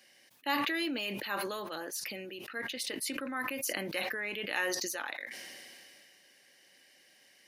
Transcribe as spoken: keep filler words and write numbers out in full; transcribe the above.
Factory-made pavlovas can be purchased at supermarkets and decorated as desired.